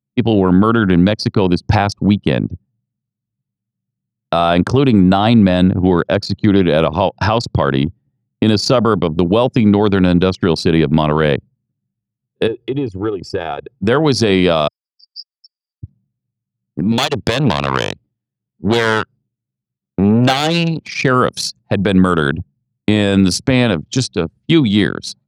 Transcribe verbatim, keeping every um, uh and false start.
people were murdered in Mexico this past weekend, uh, including nine men who were executed at a ho- house party in a suburb of the wealthy northern industrial city of Monterrey. It, it is really sad. There was a, uh, it might have been Monterrey, where nine sheriffs had been murdered in the span of just a few years.